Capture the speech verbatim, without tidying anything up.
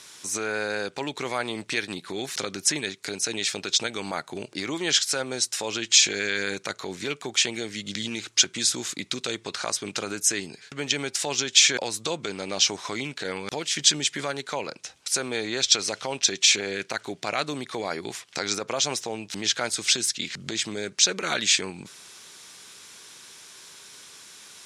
z polukrowaniem pierników, tradycyjne kręcenie świątecznego maku i również chcemy stworzyć taką wielką księgę wigilijnych przepisów i tutaj pod hasłem tradycyjnych. Będziemy tworzyć ozdoby na naszą choinkę, poćwiczymy śpiewanie kolęd. Chcemy jeszcze zakończyć taką paradą Mikołajów, także zapraszam stąd mieszkańców wszystkich, byśmy przebrali się